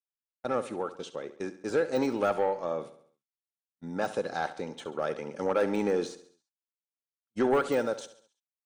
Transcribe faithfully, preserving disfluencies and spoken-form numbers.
I don't know if you work this way. Is, is there any level of method acting to writing? And what I mean is, you're working on that